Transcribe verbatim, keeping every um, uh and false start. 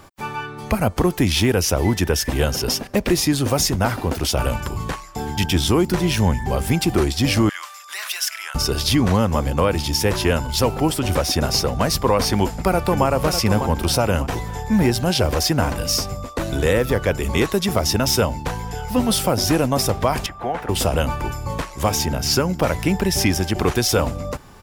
Para proteger a saúde das crianças, é preciso vacinar contra o sarampo. De dezoito de junho a vinte e dois de julho, leve as crianças de um ano a menores de sete anos ao posto de vacinação mais próximo para tomar a vacina contra o sarampo, mesmo já vacinadas. Leve a caderneta de vacinação. Vamos fazer a nossa parte contra o sarampo. Vacinação para quem precisa de proteção.